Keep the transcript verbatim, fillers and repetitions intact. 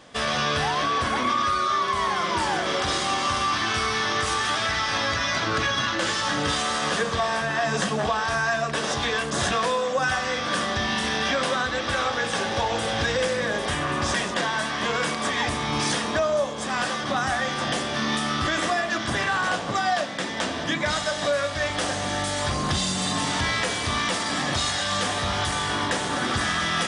Your eyes are wild, your skin so white. You're running nervous and open. She's got good teeth, she knows how to fight. Cause when you beat our breath, you got the perfect.